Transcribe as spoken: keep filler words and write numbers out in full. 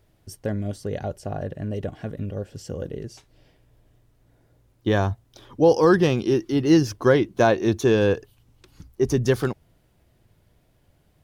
they're mostly outside and they don't have indoor facilities. Yeah. Well, ergang, it, it is great that it's a it's a different